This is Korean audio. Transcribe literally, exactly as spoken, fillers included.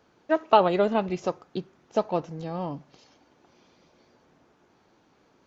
틀렸다 막 이런 사람도 있었, 있었거든요.